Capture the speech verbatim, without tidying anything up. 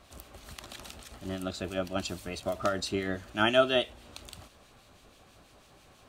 And then it looks like we have a bunch of baseball cards here. Now I know that